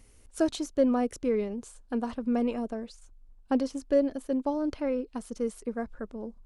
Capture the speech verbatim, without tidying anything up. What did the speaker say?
Such has been my experience, and that of many others, and it has been as involuntary as it is irreparable.